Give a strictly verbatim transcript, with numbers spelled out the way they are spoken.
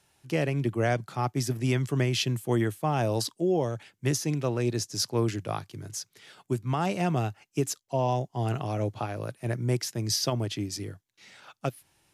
forgetting to grab copies of the information for your files, or missing the latest disclosure documents. With MyEmma, it's all on autopilot, and it makes things so much easier. A